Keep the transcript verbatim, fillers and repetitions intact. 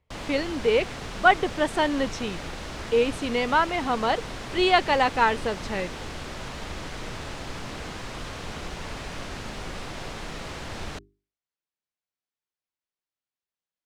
Film देख बड्ड प्रसन्न छी। एहि सिनेमा में हमर प्रिय कलाकार सब छथि।